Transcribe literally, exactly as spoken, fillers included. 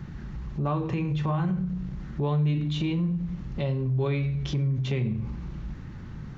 Lau Teng Chuan, Wong Lip Chin, and Boey Kim Cheng.